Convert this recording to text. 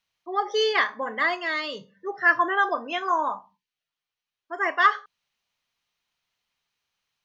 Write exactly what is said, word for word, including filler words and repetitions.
เพราะว่าพี่อ่ะบ่นได้ไงลูกค้าเขาไม่มาบ่นเมี่ยงหรอกเข้าใจปะ